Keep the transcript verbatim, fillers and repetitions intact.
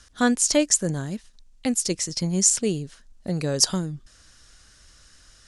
Hans takes the knife and sticks it in his sleeve and goes home.